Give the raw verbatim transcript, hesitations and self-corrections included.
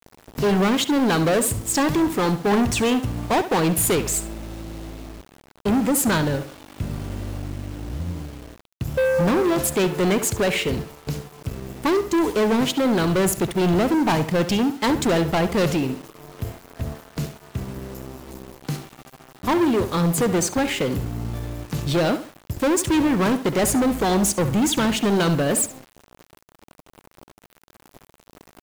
Irrational numbers starting from zero point three or zero point six. In this manner. Now let's take the next question. Find two irrational numbers between eleven by thirteen and twelve by thirteen. How will you answer this question? Here, first we will write the decimal forms of these rational numbers.